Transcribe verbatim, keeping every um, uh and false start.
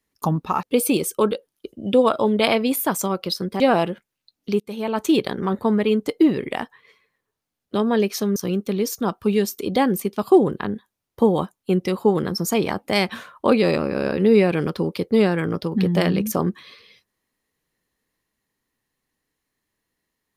kompass. Precis, och då om det är vissa saker som jag gör lite hela tiden, man kommer inte ur det. Då har man liksom så inte lyssnat på just i den situationen på intuitionen som säger att det är oj oj oj, oj nu gör du något tokigt, nu gör du något tokigt. Mm. Det är liksom